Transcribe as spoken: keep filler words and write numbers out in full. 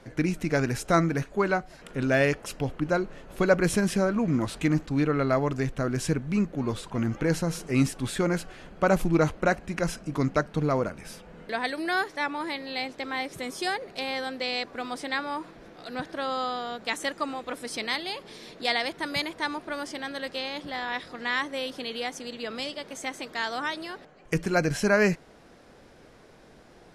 Característica del stand de la escuela en la Expo Hospital fue la presencia de alumnos, quienes tuvieron la labor de establecer vínculos con empresas e instituciones para futuras prácticas y contactos laborales. Los alumnos estamos en el tema de extensión, eh, donde promocionamos nuestro quehacer como profesionales y a la vez también estamos promocionando lo que es las jornadas de ingeniería civil biomédica que se hacen cada dos años. Esta es la tercera vez